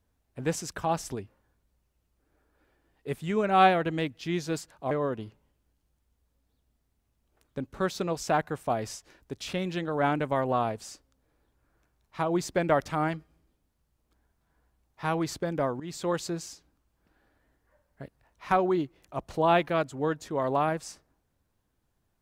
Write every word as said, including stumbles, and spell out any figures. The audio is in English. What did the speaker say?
And this is costly. If you and I are to make Jesus a priority, then personal sacrifice, the changing around of our lives, how we spend our time, how we spend our resources, right? How we apply God's word to our lives,